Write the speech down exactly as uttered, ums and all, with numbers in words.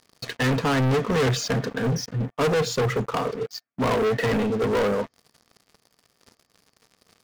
anti-nuclear sentiments and other social causes while retaining the royal